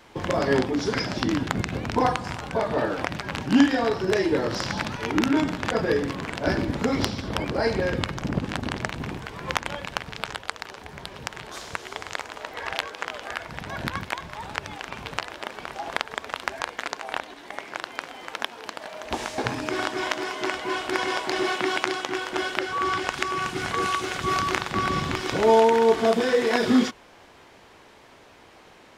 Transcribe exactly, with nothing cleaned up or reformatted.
Op positie Bart Bakker, Julian Leeders, Luc Cabé en Gus van Leiden. Oh, Cabé en Gus.